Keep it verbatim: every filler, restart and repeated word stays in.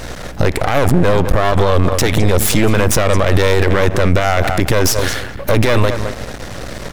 Like, I have no problem taking a few minutes out of my day to write them back because, again, like,